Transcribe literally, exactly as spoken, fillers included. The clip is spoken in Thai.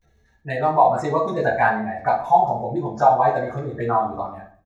ไหนลองบอกมาสิว่าคุณจะจัดการยังไงกับห้องของผมที่ผมจองไว้แต่มีคนอื่นไปนอนอยู่ตอนเนี้ย